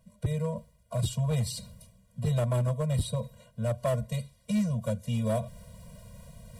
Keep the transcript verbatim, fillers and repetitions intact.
pero a su vez, de la mano con eso, la parte educativa